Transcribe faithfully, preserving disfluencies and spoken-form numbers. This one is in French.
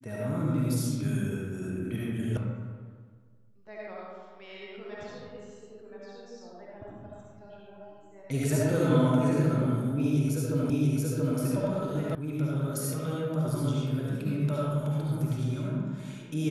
terrain, mais aussi le, le, le vin. D'accord. Mais les commerciaux, les systèmes commerciaux, ils sont répartis par secteur géographique, c'est assez... Exactement, exactement, oui, exactement, oui, exactement. C'est pas par, oui, par, c'est pas par zone géographique, mais par importance des clients. Et